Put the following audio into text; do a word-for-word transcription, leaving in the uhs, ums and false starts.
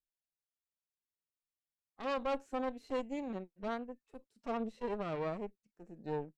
Ama bak sana bir şey diyeyim mi? Bende çok tutan bir şey var ya. Hep dikkat ediyorum.